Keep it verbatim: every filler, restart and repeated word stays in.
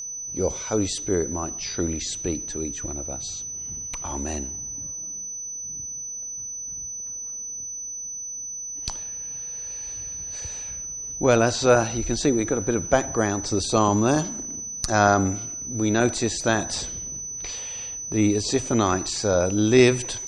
your Holy Spirit might truly speak to each one of us. Amen. Well, as uh, you can see, we've got a bit of background to the psalm there. Um, we notice that the Ziphonites uh, lived